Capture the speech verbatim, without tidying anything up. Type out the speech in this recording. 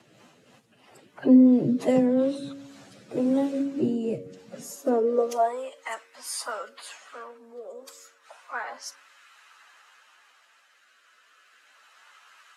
And there's gonna be some light episodes for Wolf Quest.